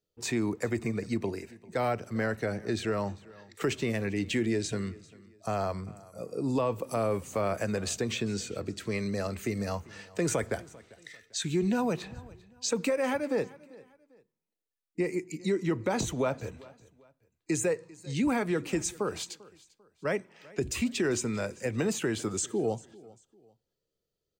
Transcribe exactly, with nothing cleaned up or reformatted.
to everything that you believe. God, America, Israel, Christianity, Judaism, um, love of, uh, and the distinctions uh, between male and female, things like that. So you know it. So get ahead of it. Yeah, your, your best weapon is that you have your kids first, right? The teachers and the administrators of the school